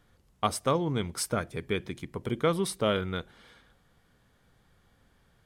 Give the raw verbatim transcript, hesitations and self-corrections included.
А стал он им, кстати, опять-таки, по приказу Сталина.